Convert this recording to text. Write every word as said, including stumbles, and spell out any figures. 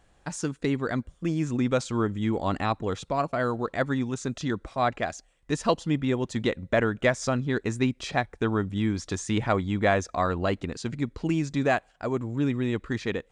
massive favor and please leave us a review on Apple or Spotify or wherever you listen to your podcast. This helps me be able to get better guests on here as they check the reviews to see how you guys are liking it. So if you could please do that, I would really, really appreciate it.